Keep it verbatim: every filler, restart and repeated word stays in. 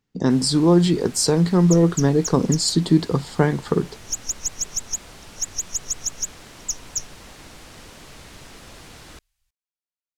and Zoology at Senckenberg Medical Institute of Frankfurt.